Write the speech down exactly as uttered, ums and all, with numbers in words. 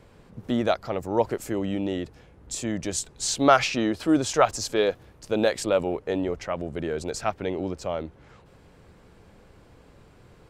be that kind of rocket fuel you need to just smash you through the stratosphere to the next level in your travel videos, and it's happening all the time.